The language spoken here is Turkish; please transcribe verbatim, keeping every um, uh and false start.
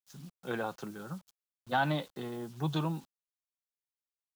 Öyle hatırlıyorum. Yani e, bu durum